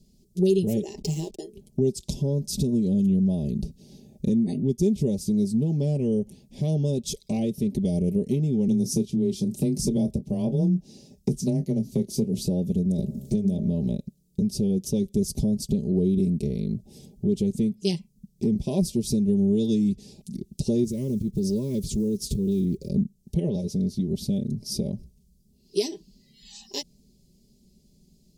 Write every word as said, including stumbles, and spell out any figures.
waiting right. for that to happen. Where it's constantly on your mind. And right. what's interesting is no matter how much I think about it or anyone in the situation thinks about the problem, it's not going to fix it or solve it in that in that moment. And so it's like this constant waiting game, which I think yeah. imposter syndrome really plays out in people's lives where it's totally um, paralyzing, as you were saying. So, yeah.